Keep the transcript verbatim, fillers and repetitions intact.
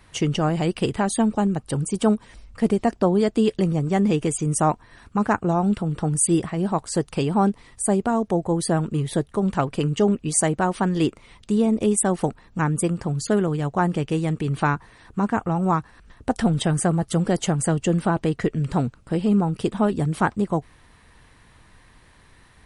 存在喺其他相關物種之中。佢哋得到一啲令人欣喜嘅線索。馬格朗同同事喺學術期刊《細胞報告》上描述公頭鯨中與細胞分裂、D N A 修復、癌症同衰老有關嘅基因變化。馬格朗話，不同長壽物種嘅長壽進化秘訣唔同，佢希望揭開引發呢個